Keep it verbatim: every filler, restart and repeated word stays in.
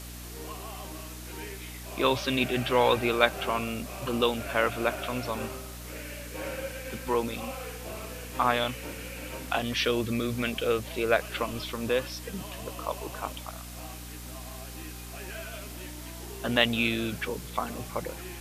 You also need to draw the electron, the lone pair of electrons on the bromine ion, and show the movement of the electrons from this into the cobalt cation. And then you draw the final product.